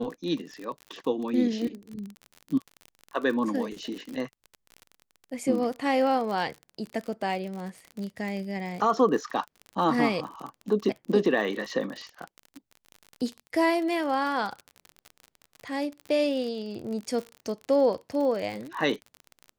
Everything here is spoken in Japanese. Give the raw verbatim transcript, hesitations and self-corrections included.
いいですよ。気候もうんいいし、うんうん。うん、食べ物そうも美味しいしね。私うん。も台湾は行ったことあります。にかいぐらい。あ、そうですか。あはははい。は。どち、どいちらへいらっしゃいました？いっかいめは台北にちょっとと桃園はい。